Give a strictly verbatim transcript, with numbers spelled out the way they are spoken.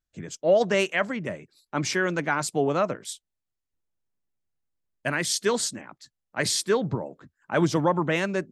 It's all day, every day. I'm sharing the gospel with others. And I still snapped. I still broke. I was a rubber band that